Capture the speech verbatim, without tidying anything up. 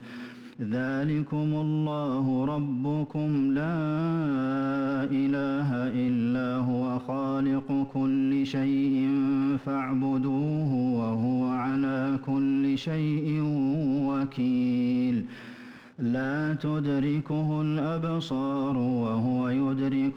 ذلكم الله ربكم لا إله إلا هو خالق كل شيء فاعبدوه وهو على كل شيء وكيل لا تدركه الأبصار وهو يدرك